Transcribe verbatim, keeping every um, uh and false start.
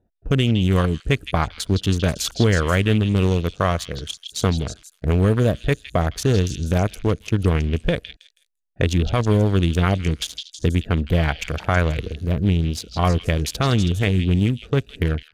putting your pick box, which is that square right in the middle of the crosshairs somewhere. And wherever that pick box is, that's what you're going to pick. As you hover over these objects, they become dashed or highlighted. That means AutoCAD is telling you, hey, when you click here,